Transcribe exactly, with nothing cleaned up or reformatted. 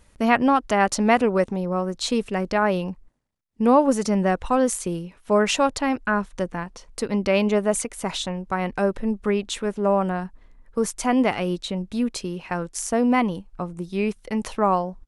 They had not dared to meddle with me while the chief lay dying, nor was it in their policy, for a short time after that, to endanger their succession by an open breach with Lorna, whose tender age and beauty held so many of the youth in thrall.